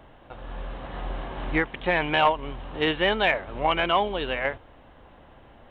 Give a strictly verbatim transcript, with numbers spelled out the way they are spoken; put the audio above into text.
your pretend Melton is in there, one and only there.